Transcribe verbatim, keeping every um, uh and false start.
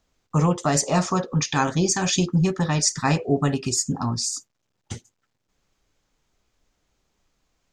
Rot-Weiß Erfurt und Stahl Riesa schieden hier bereits drei Oberligisten aus.